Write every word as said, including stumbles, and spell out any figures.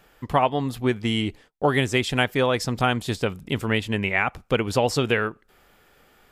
problems with the organization, I feel like sometimes, just of information in the app, but it was also their